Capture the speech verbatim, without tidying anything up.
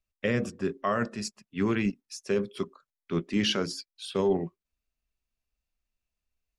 Add the artist Yuri Stevchuk to Tisha's Soul.